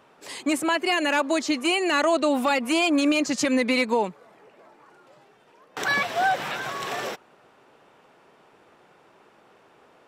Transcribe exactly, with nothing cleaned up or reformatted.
Несмотря на рабочий день, народу в воде не меньше, чем на берегу.